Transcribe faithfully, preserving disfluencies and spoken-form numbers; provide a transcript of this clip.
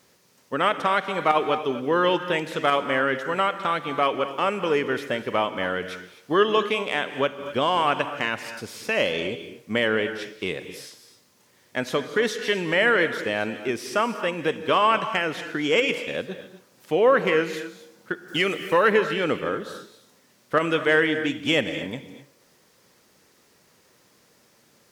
We're not talking about what the world thinks about marriage. We're not talking about what unbelievers think about marriage. We're looking at what God has to say marriage is. And so Christian marriage, then, is something that God has created for his, for his universe from the very beginning.